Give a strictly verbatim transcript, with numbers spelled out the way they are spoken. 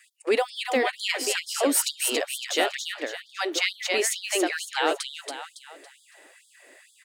We don't, you don't want to be supposed to be of gender. When gender is something you're allowed to